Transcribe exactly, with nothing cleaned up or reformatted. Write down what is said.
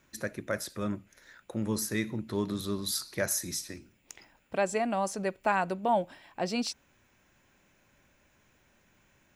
estar aqui participando com você e com todos os que assistem. Prazer é nosso, deputado. Bom, a gente